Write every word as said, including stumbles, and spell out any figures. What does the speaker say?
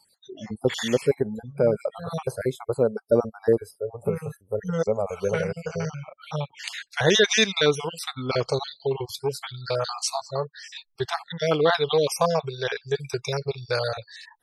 يعني فاكر نفسك ان انت الناس عايشه مثلا من ثمان مدارس وانت مش واخد بالك من الجامعه رجاله. فهي دي الظروف التنقل وظروف السفر بتعمل الواحد ان هو صعب اللي انت تعمل